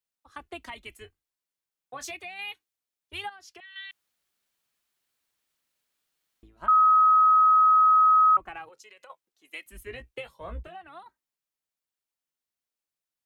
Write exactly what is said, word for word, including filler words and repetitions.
貼って解決。教えてひろしくんはから落ちると気絶するって本当なの？